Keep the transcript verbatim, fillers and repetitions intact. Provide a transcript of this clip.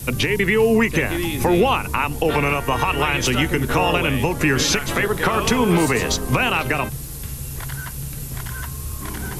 A J D V O weekend. For one, I'm opening up the hotline so you can call in and vote for your six favorite cartoon movies. Then I've got a